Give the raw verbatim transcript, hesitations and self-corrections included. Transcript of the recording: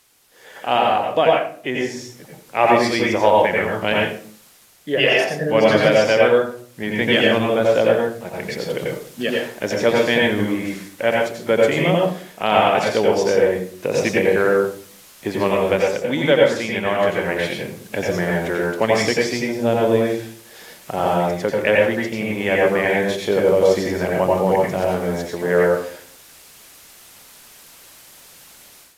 Uh, but is, obviously he's a Hall of Famer, right? Yeah. Yes. One of the best ever? Do you think he's yeah. one of the best ever? I think so too. Yeah. As a Cubs fan who effed the team up, uh, I still will say Dusty Baker is one of the best that we've ever seen in our generation as a manager. twenty-six seasons, I believe. Uh, he took every team he ever managed to the postseason at one point in time in his career.